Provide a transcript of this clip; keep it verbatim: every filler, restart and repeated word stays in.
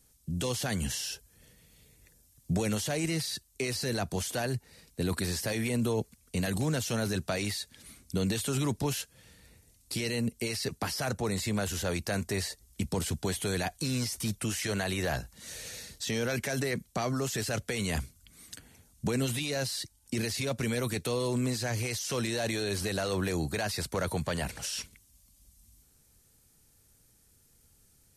dos años. Buenos Aires es la postal de lo que se está viviendo en algunas zonas del país, donde estos grupos quieren es pasar por encima de sus habitantes y, por supuesto, de la institucionalidad. Señor alcalde Pablo César Peña, buenos días y reciba primero que todo un mensaje solidario desde la W. Gracias por acompañarnos.